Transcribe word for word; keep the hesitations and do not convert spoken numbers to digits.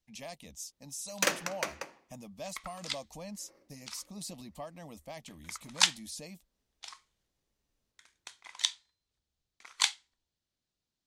jackets, and so much more. And the best part about Quince, they exclusively partner with factories committed to safe,